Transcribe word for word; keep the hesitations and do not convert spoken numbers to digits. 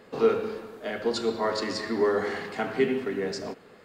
The uh, political parties who were campaigning for yes